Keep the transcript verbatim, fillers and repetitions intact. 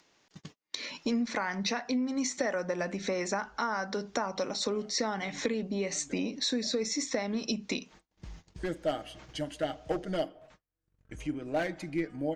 In Francia il Ministero della Difesa ha adottato la soluzione FreeBSD sui suoi sistemi I T. Fifth option, Jumpstart open up. If you would like to get more